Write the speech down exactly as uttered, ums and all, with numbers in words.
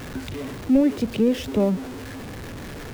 мультики и что